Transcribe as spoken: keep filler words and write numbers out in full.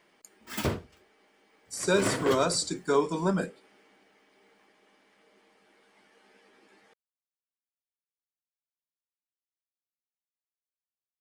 It says for us to go the limit.